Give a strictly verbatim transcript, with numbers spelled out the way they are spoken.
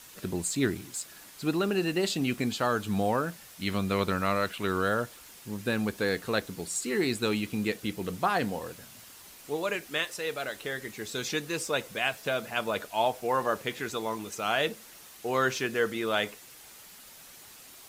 series. So with limited edition, you can charge more, even though they're not actually rare. Then with the collectible series, though, you can get people to buy more of them. Well, what did Matt say about our caricature? So should this like bathtub have like all four of our pictures along the side, or should there be like